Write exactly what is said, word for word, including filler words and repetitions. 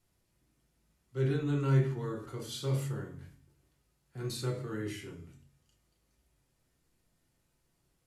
But in the night work of suffering and separation,